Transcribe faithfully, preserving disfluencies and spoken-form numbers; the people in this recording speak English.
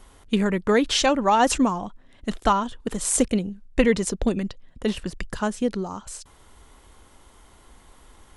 He heard a great shout arise from all, and thought with a sickening, bitter disappointment that it was because he had lost.